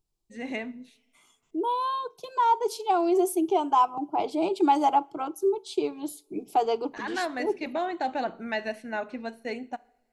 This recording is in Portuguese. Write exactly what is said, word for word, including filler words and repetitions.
Gêmeos. Não, que nada, tinha uns assim que andavam com a gente, mas era por outros motivos, fazer grupo Ah, de não, mas estudo. que bom então, pela... mas é sinal que você então